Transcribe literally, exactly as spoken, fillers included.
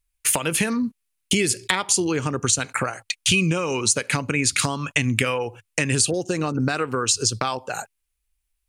fun of him, he is absolutely one hundred percent correct. He knows that companies come and go, and his whole thing on the metaverse is about that.